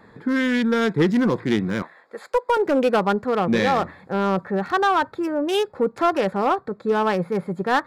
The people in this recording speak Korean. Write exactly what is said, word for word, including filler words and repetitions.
토요일날 대진은 어떻게 돼 있나요? 수도권 경기가 많더라고요. 네. 어, 그 하나와 키움이 고척에서 또 기아와 에스에스지가